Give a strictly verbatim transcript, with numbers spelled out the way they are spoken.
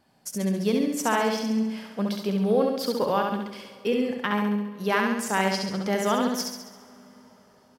einem Yin-Zeichen und dem Mond zugeordnet, in ein Yang-Zeichen und der Sonne